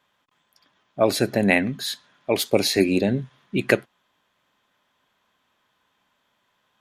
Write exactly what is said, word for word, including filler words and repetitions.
Els atenencs els perseguiren i capturaren.